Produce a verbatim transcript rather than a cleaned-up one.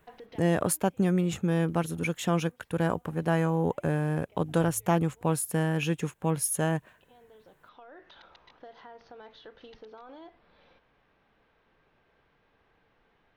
Ostatnio mieliśmy bardzo dużo książek, które opowiadają o dorastaniu w Polsce, życiu w Polsce.